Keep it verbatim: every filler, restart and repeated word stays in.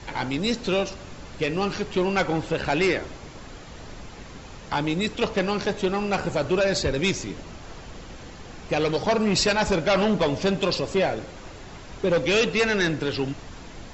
a ministros que no han gestionado una concejalía, a ministros que no han gestionado una jefatura de servicio, que a lo mejor ni se han acercado nunca a un centro social, pero que hoy tienen entre sus